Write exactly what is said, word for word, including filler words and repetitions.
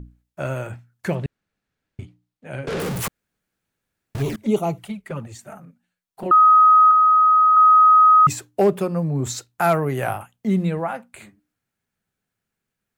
euh, Kurdistan, euh, Iraqi Kurdistan, called this autonomous area in Iraq